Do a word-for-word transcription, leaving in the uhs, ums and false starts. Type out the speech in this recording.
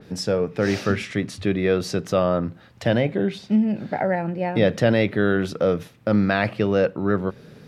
And so thirty-first Street Studios sits on ten acres? Mm-hmm, around, yeah. Yeah, ten acres of immaculate river